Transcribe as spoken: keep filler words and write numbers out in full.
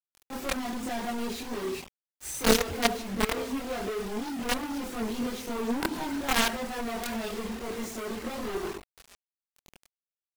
Foi realizada neste mês. Cerca de dois vírgula dois milhões de famílias foram incorporadas à nova regra de proteção do programa.